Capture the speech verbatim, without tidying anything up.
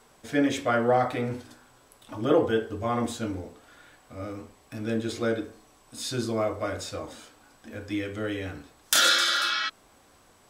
Finish by rocking a little bit the bottom cymbal, uh, and then just let it sizzle out by itself at the very end.